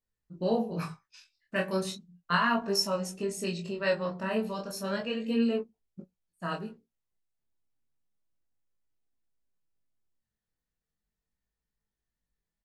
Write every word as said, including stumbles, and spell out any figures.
do povo, para continuar o pessoal esquecer de quem vai votar e vota só naquele que ele lembra, sabe?